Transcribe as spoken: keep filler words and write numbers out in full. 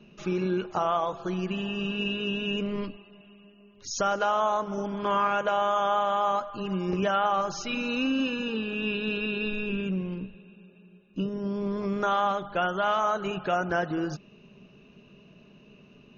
في الآخرين سلام على الياسين إنا كذلك نجزي